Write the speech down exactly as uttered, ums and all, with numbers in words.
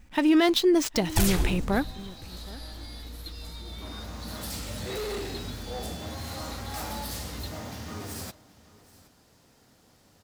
Have you mentioned this death in your paper?